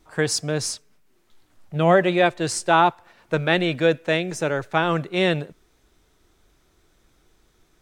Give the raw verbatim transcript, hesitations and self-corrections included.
Christmas, nor do you have to stop the many good things that are found in